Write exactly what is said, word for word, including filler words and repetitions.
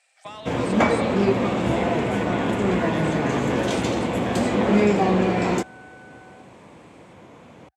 Follow us.